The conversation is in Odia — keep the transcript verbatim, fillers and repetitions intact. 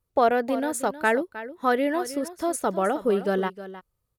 ପରଦିନ ସକାଳୁ ହରିଣ ସୁସ୍ଥ ସବଳ ହୋଇଗଲା ।